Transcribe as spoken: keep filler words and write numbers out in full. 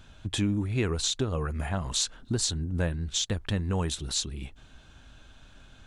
to hear a stir in the house, listened, then stepped in noiselessly.